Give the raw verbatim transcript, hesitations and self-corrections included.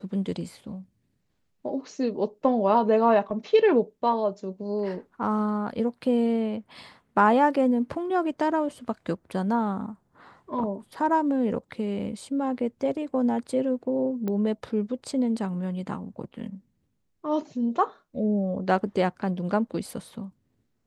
부분들이 있어. 어, 혹시 어떤 거야? 내가 약간 피를 못 봐가지고. 아, 이렇게 마약에는 폭력이 따라올 수밖에 없잖아. 막 어, 사람을 이렇게 심하게 때리거나 찌르고 몸에 불 붙이는 장면이 나오거든. 아, 진짜? 어, 나 그때 약간 눈 감고 있었어.